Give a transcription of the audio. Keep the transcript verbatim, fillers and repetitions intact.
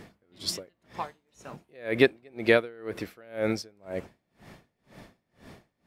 It was just like part of yourself. Yeah, getting getting together with your friends and like